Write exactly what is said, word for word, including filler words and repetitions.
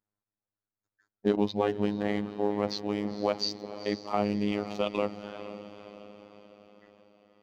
It was likely named for Wesley West, a pioneer settler.